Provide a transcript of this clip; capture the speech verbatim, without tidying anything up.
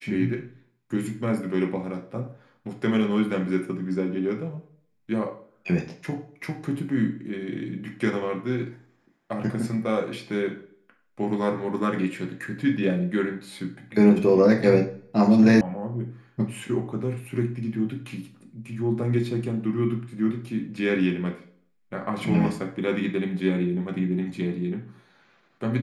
şeydi. Gözükmezdi böyle baharattan. Muhtemelen o yüzden bize tadı güzel geliyordu ama. Ya Evet. çok çok kötü bir e, dükkanı vardı. Arkasında işte borular morular geçiyordu. Kötüydü yani görüntüsü. Görüntü olarak evet. Ama le Ama abi sü o kadar sürekli gidiyorduk ki yoldan geçerken duruyorduk diyorduk ki ciğer yiyelim hadi. Ya aç evet. olmasak bile hadi gidelim ciğer yiyelim hadi gidelim ciğer yiyelim. Ben bir